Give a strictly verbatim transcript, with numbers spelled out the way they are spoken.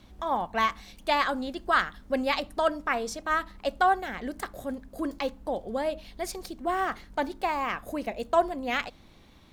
ออกแล้วแกเอางี้ดีกว่าวันนี้ไอ้ต้นไปใช่ปะไอ้ต้นน่ะรู้จักคนคุณไอโกะเว้ยแล้วฉันคิดว่าตอนที่แกคุยกับไอ้ต้นวันนี้